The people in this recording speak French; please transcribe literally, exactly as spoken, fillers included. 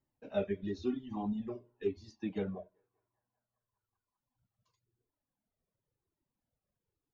avec les olives en nylon existe également.